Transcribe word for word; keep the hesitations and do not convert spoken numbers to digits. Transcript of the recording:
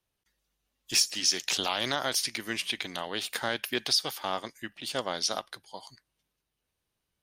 Ist diese kleiner als die gewünschte Genauigkeit, wird das Verfahren üblicherweise abgebrochen.